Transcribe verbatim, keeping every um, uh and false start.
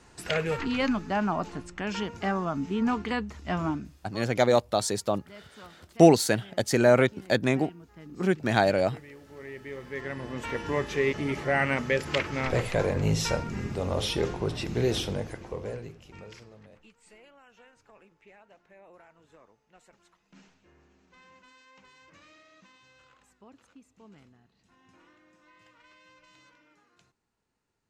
I jednog dana otac kaže, evo vam vinograd, evo vam... Niin se kävi ottaa siis ton pulssin, että sille on ryt, et niinku rytmihäiriö. Pekare nisam donosio kući, bili su nekako veliki, mrzilo me. I cela ženska olimpijada peva u ranu zoru, na srpskom. Sportski spomenar.